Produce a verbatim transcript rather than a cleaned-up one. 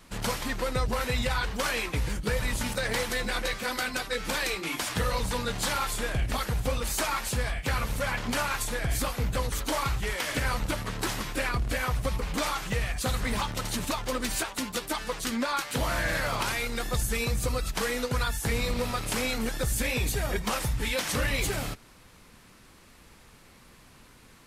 Keeping a running yard raining. Ladies used to hate me, now they coming up, they panties. Girls on the job, yeah. Pocket full of socks, yeah. Got a fat notch, yeah. Something don't squat, yeah. Down, dip, dip, down, down for the block, yeah. Tryna be hot but you flop, wanna be shot to the top but you not. Twam! I ain't never seen so much green than when I seen when my team hit the scene. Yeah. It must be a dream. Yeah.